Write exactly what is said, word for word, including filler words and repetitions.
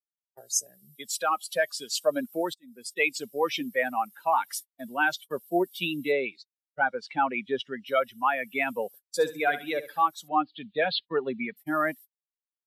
person. It stops Texas from enforcing the state's abortion ban on Cox and lasts for fourteen days. Travis County District Judge Maya Gamble says the idea Cox wants to desperately be a parent